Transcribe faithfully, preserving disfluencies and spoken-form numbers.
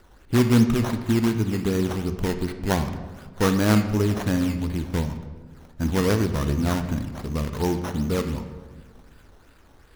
He had been persecuted in the days of the popish plot, where man fully saying what he thought, and what everybody now thinks about oaths and bedlam.